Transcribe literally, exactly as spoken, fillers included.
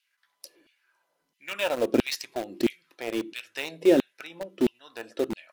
Non erano previsti punti per i perdenti al primo turno del torneo.